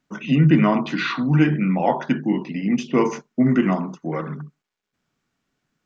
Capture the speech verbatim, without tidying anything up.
Nach ihm benannte Schule in Magdeburg-Lemsdorf umbenannt worden.